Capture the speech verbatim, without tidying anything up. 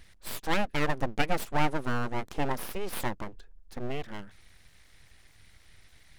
Straight out of the biggest wave of all there came a sea serpent to meet her.